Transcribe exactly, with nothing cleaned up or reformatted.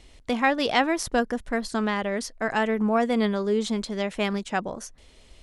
They hardly ever spoke of personal matters or uttered more than an allusion to their family troubles.